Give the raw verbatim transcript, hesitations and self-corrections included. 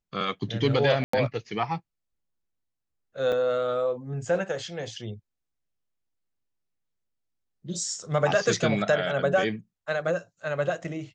آه، كنت بتقول يعني هو بداها من هو امتى السباحة؟ آه، من سنة ألفين وعشرين. بص، ما بدأتش حسيت ان كمحترف، انا آه، قد بدأت ايه؟ انا بدأت انا بدأت ليه؟